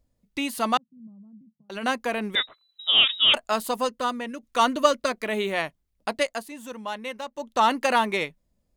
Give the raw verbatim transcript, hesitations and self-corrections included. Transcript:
ਮਿਆਦੀ ਸਮਾਂ ਸੀਮਾਵਾਂ ਦੀ ਪਾਲਣਾ ਕਰਨ ਵਿੱਚ ਅਸਫ਼ਲਤਾ ਮੈਨੂੰ ਕੰਧ ਵੱਲ ਧੱਕ ਰਹੀ ਹੈ, ਅਤੇ ਅਸੀਂ ਜ਼ੁਰਮਾਨੇ ਦਾ ਭੁਗਤਾਨ ਕਰਾਂਗੇ।